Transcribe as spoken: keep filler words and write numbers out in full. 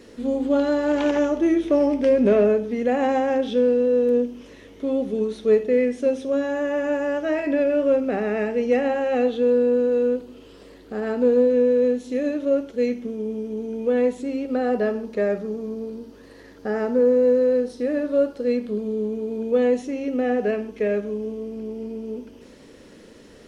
Vous voir du fond de notre village, pour vous souhaiter ce soir un heureux mariage. À monsieur votre époux, ainsi madame qu'à vous. À monsieur votre époux, ainsi madame qu'à vous.